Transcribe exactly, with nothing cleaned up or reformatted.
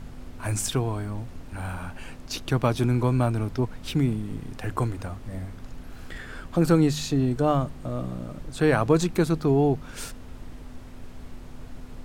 안쓰러워요. 아, 지켜봐주는 것만으로도 힘이 될 겁니다. 예. 황성희 씨가 어, 저희 아버지께서도